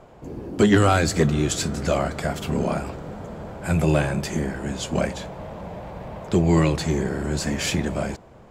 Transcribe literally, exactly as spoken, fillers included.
But your eyes get used to the dark after a while, and the land here is white. The world here is a sheet of ice.